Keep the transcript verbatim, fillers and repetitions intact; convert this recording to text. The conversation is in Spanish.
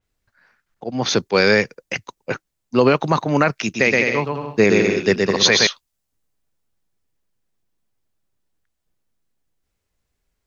cómo se puede, es- es- lo veo como más como un arquitecto del, del proceso.